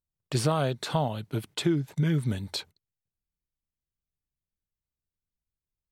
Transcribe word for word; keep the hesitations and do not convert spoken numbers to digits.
Desired type of tooth movement.